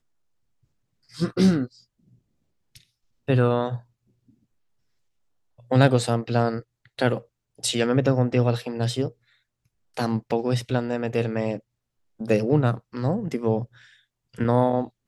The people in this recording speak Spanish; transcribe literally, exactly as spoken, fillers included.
Pero una cosa, en plan, claro, si yo me meto contigo al gimnasio, tampoco es plan de meterme de una, ¿no? Tipo, no.